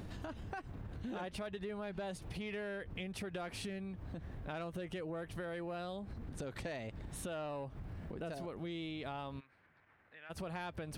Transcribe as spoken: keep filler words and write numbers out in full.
I tried to do my best Peter introduction. I don't think it worked very well. It's okay. So that's what we, um, that's what happens